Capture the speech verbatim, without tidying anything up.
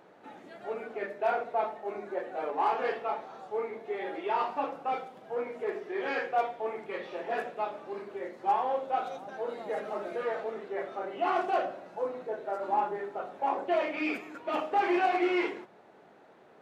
उनके दर तक, उनके दरवाजे तक, उनके रियासत तक, उनके जिले तक, उनके शहर तक, उनके गांव तक, उनके कस्बे, उनके खरिया तक, उनके दरवाजे तक पहुंचेगी, तब तक गिरेगी।